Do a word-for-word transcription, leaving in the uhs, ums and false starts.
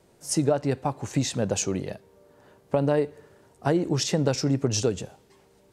si gati e pa kufishme dashurie. Prandaj, ai ushqen dashuri për çdo gjë.